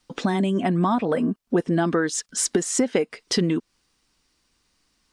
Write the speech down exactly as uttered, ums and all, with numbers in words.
planning and modeling with numbers specific to new